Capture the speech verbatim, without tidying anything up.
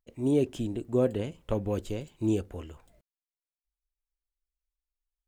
ni e kind gode to boche ni e polo.